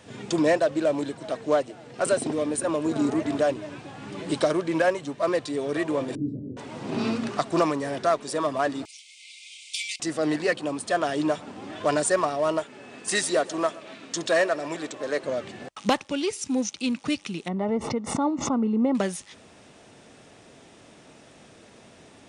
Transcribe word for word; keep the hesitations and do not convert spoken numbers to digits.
tumeenda bila mwili kutakuaje? Sasa si ndio wamesema mwili irudi ndani. Ikarudi ndani juu permit already wame. Hakuna mwenye anataka kusema mahali. Familia kina msichana haina, wanasema hawana. Sisi hatuna, tutaenda na mwili tupeleke wapi? But police moved in quickly and arrested some family members